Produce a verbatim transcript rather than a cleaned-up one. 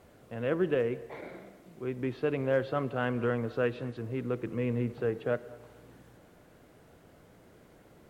And every day, we'd be sitting there sometime during the sessions, and he'd look at me and he'd say, Chuck,